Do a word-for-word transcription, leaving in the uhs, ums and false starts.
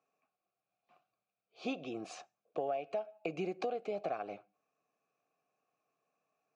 Higgins, poeta e direttore teatrale.